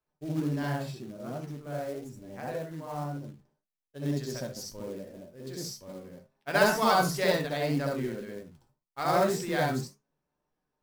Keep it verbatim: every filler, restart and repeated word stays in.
Hall and Nash in the laundry place, and they had everyone, and then they just had to spoil it, innit? They just spoiled it. And that's what I'm scared that A E W are doing. I honestly am